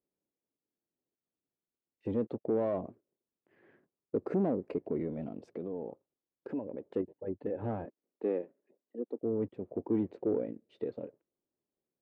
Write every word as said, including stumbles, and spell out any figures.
知床は、熊が結構有名なんですけど、熊がめっちゃいっぱいいてはい。で、知床一応国立公園に指定され